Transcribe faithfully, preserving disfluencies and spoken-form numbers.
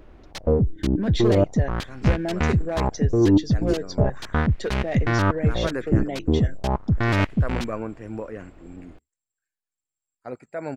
Much later, Romantic writers such as Wordsworth took their inspiration from nature. Kita membangun tembok yang tinggi. Kalau kita